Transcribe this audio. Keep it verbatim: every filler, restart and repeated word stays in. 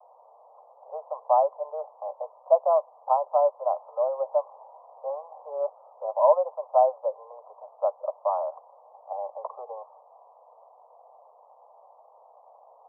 Here's some fire tinder. Uh, check out pine fire if you're not familiar with them. In here, we have all the different sizes that you need to construct a fire, uh, including